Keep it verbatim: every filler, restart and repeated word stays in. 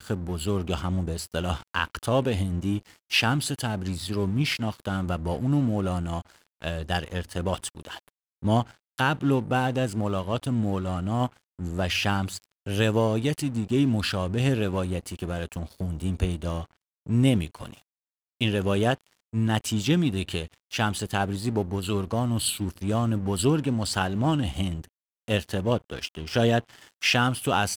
بزرگ همون به اصطلاح اقطاب هندی شمس تبریزی رو میشناختن و با اون و مولانا در ارتباط بودن. ما قبل و بعد از ملاقات مولانا و شمس روایت دیگه مشابه روایتی که براتون خوندیم پیدا نمی کنیم. این روایت نتیجه میده که شمس تبریزی با بزرگان و صوفیان بزرگ مسلمان هند ارتباط داشته. شاید شمس تو از